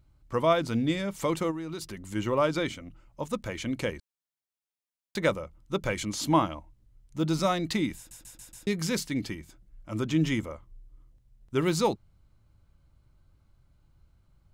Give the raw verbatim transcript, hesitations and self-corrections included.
provides a near photorealistic visualization of the patient case. Together, the patient's smile, the designed teeth, the existing teeth, and the gingiva. The result